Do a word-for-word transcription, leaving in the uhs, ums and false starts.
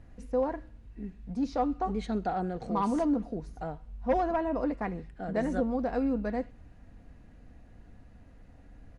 الصور دي شنطه دي شنطه اه من الخوص، معموله من الخوص. اه هو ده بقى اللي انا بقول لك عليه، ده نازل موضه قوي والبنات